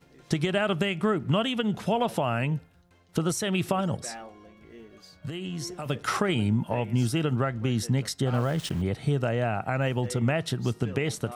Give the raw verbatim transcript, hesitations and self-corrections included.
to get out of their group, not even qualifying for the semi-finals. These are the cream of New Zealand rugby's next generation, yet here they are, unable to match it with the best that